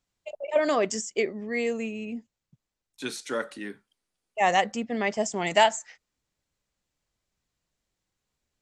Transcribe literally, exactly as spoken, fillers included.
I don't know. It just, it really just struck you. Yeah, that deepened my testimony. That's